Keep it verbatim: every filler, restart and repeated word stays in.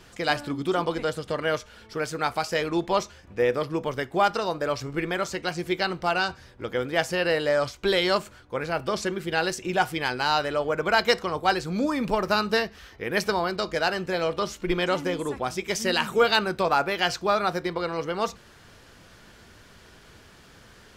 Que la estructura un poquito de estos torneos suele ser una fase de grupos, de dos grupos de cuatro, donde los primeros se clasifican para lo que vendría a ser los playoffs, con esas dos semifinales y la final, nada de lower bracket, con lo cual es muy importante en este momento quedar entre los dos primeros de grupo, así que se la juegan toda. Vega Squadron, hace tiempo que no los vemos.